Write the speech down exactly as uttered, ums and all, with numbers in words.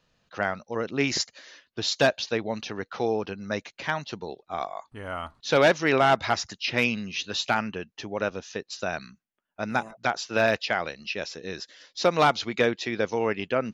Crown, or at least the steps they want to record and make accountable are. Yeah. So every lab has to change the standard to whatever fits them. And that, yeah. that's their challenge. Yes, it is. Some labs we go to, they've already done